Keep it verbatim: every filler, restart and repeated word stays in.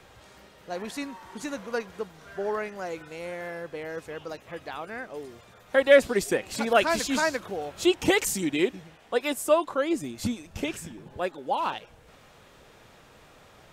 Like we've seen, we've seen the like the boring like nair, bear, fair, but like her downer, oh. Her dare's pretty sick. She like kinda, she's kind of cool. She kicks you, dude. Like it's so crazy. She kicks you. Like why?